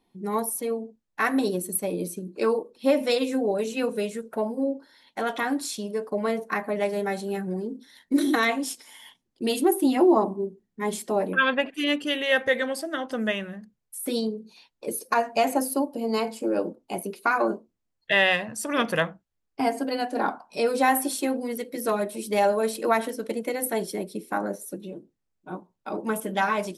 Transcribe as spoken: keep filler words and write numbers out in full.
Nossa, eu amei essa série, assim. Eu revejo hoje, eu vejo como ela tá antiga, como a qualidade da imagem é ruim, mas mesmo assim eu amo a história. Ah, mas é que tem aquele apego emocional também, né? Sim, es- a- essa Supernatural, é assim que fala? É sobrenatural. É sobrenatural. Eu já assisti alguns episódios dela, eu acho, eu acho super interessante, né? Que fala sobre uma uma cidade